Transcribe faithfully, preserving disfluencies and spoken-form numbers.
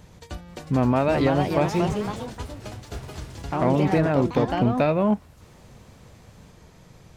Mamada, ya no fácil. fácil. Aún tiene autoapuntado.